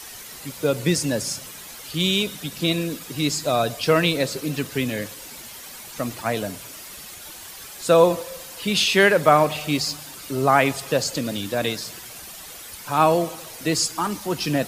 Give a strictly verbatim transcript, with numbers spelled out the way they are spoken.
uh, business. He began his uh, journey as an entrepreneur from Thailand. So he shared about his life testimony, that is, how this unfortunate